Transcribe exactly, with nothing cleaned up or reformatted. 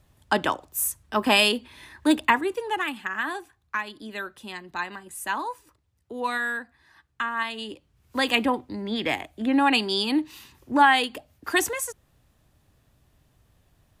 adults, okay? Like everything that I have, I either can buy myself or I, like, I don't need it. You know what I mean? Like, Christmas is